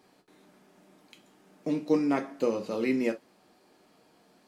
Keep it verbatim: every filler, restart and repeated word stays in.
Un connector de línia